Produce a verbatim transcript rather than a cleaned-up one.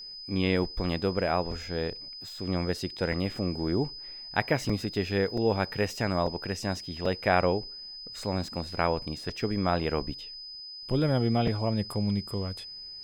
nie je úplne dobré, alebo že sú v ňom veci, ktoré nefungujú. Aká si myslíte, že je úloha kresťanov alebo kresťanských lekárov v slovenskom zdravotníctve? Čo by mali robiť? Podľa mňa by mali hlavne komunikovať.